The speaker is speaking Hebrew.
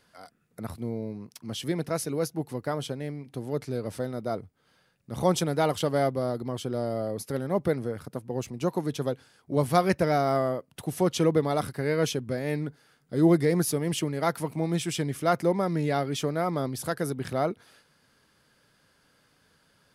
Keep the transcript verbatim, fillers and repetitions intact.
אנחנו משווים את ראסל ווסטברוק כבר כמה שנים טובות לרפאל נדל. נכון שנדל עכשיו היה בגמר של האוסטרליאן אופן וחטף בראש מג'וקוביץ', אבל הוא עבר את התקופות שלו במהלך הקריירה שבהן היו רגעים מסוימים שהוא נראה כבר כמו מישהו שנפלט, לא מהמאייה הראשונה, מהמשחק הזה בכלל.